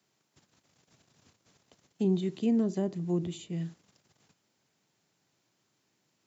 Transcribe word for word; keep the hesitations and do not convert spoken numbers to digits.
индюки назад в будущее